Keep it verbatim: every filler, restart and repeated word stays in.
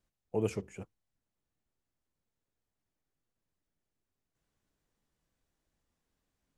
O da çok güzel.